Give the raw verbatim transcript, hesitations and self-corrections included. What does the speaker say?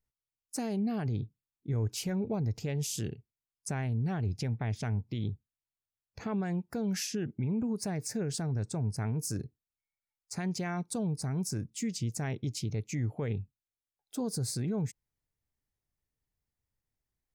在那里有千万的天使在那里敬拜上帝，他们更是名录在册上的众长子，参加众长子聚集在一起的聚会。作者使用